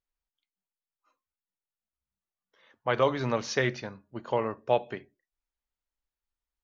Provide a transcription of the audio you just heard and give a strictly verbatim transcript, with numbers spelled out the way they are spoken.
My dog is an Alsatian, we call her Poppy.